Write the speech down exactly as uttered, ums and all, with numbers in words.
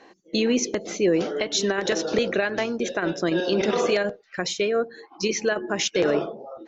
Iuj specioj eĉ naĝas pli grandajn distancojn inter sia kaŝejo ĝis la paŝtejoj.